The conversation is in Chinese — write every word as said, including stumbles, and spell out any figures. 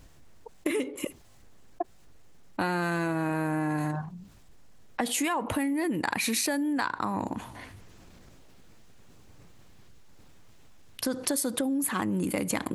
嗯、啊，需要烹饪的，是生的哦。这这是中餐你在讲